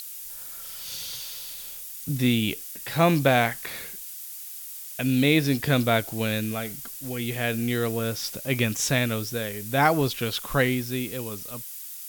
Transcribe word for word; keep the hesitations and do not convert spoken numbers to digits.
the comeback, amazing comeback win, like what you had in your list against San Jose. That was just crazy. It was a